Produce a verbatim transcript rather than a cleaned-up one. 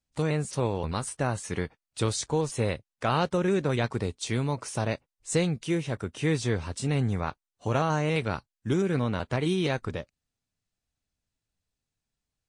ト演奏をマスターする女子高生ガートルード役で注目され、せんきゅうひゃくきゅうじゅうはちねんにはホラー映画ルールのナタリー役で